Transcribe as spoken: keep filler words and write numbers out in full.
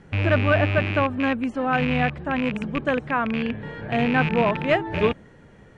które były efektowne wizualnie jak taniec z butelkami na głowie.